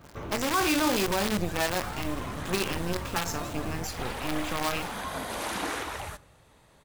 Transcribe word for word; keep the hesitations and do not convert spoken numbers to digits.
As in, how do you know we won't develop and breed a new class of humans who enjoy